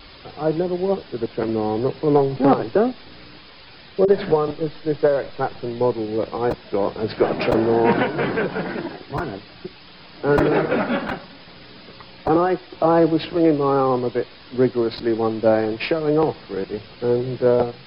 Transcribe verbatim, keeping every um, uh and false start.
I've never worked with a tremolo arm, not for a long time. No, don't. Well, this one, this, this Eric Clapton model that I've got has got a tremolo arm. Mine has. And, uh, and I, I was swinging my arm a bit rigorously one day and showing off, really. And uh,